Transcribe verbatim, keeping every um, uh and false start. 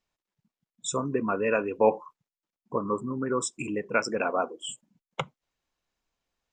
Son de madera de boj, con los números y letras grabados.